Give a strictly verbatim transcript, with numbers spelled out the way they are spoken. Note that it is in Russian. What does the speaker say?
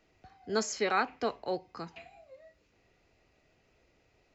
носферато окко